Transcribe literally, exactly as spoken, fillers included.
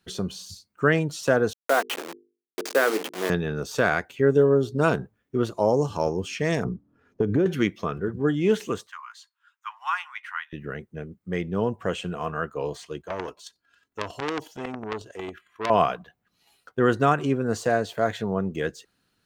some strange satisfaction. The savage men in the sack, here there was none. It was all a hollow sham. The goods we plundered were useless to us. The wine we tried to drink made no impression on our ghostly gullets. The whole thing was a fraud. There was not even the satisfaction one gets